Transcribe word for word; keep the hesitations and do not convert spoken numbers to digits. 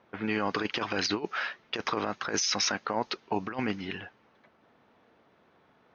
Avenue André Kervazo, quatre-vingt-treize, cent cinquante Aublanc-Mesnil